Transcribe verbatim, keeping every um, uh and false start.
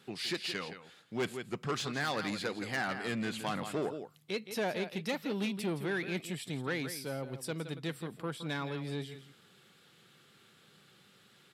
shit show with, with the personalities that we have in this Final Four. It uh, it could definitely lead to a very interesting race uh, with some of the different personalities as you